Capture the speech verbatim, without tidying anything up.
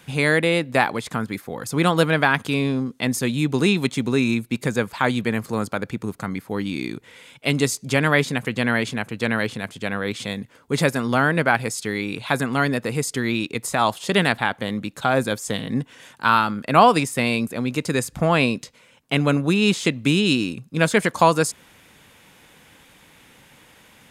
inherited that which comes before. So we don't live in a vacuum. And so you believe what you believe because of how you've been influenced by the people who've come before you. And just generation after generation after generation after generation, which hasn't learned about history, hasn't learned that the history itself shouldn't have happened because of sin, um, and all these things. And we get to this point, and when we should be, you know, Scripture calls us